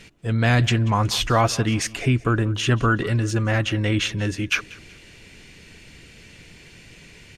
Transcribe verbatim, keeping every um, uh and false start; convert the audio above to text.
Imagined monstrosities capered and gibbered in his imagination as he tr-